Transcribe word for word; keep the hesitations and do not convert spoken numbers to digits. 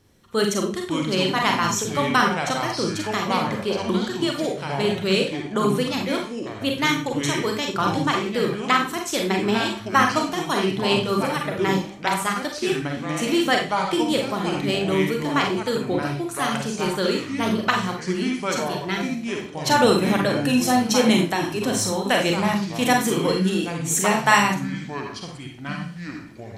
vừa chống thất thu thuế và đảm bảo sự công bằng cho các tổ chức cá nhân thực hiện đúng các nghĩa vụ về thuế đối với nhà nước. Việt Nam cũng trong bối cảnh có thương mại điện tử đang phát triển mạnh mẽ và công tác quản lý thuế đối với hoạt động này đã ra cấp thiết. Chính vì vậy, kinh nghiệm quản lý thuế đối với thương mại điện tử của các quốc gia trên thế giới là những bài học quý cho Việt Nam. Trao đổi về hoạt động kinh doanh trên nền tảng kỹ thuật số tại Việt Nam khi tham dự hội nghị ét giê a tê a.